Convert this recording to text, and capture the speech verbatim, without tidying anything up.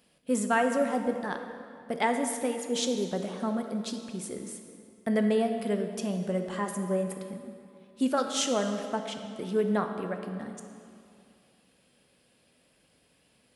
His visor had been up, but as his face was shaded by the helmet and cheek-pieces, and the man could have obtained but a passing glance at him, he felt sure on reflection that he would not be recognized.